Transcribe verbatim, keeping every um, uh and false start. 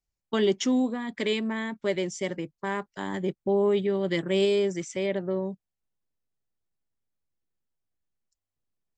con lechuga, crema, pueden ser de papa, de pollo, de res, de cerdo.